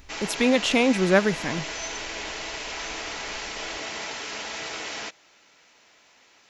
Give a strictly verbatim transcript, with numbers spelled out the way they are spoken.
Its being a change was everything.